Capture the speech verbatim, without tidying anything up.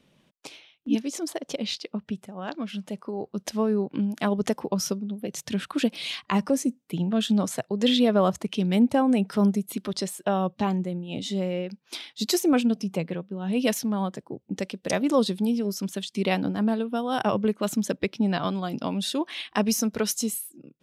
Ja by som sa ťa ešte opýtala, možno takú tvoju, alebo takú osobnú vec trošku, že ako si ty možno sa udržiavala v takej mentálnej kondícii počas uh, pandémie, že, že čo si možno ty tak robila, hej? Ja som mala takú, také pravidlo, že v nedeľu som sa vždy ráno namaľovala a obliekla som sa pekne na online omšu, aby som proste